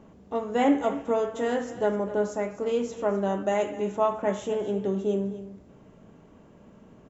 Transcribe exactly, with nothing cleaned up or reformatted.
a van approaches the motorcyclist from the back before crashing into him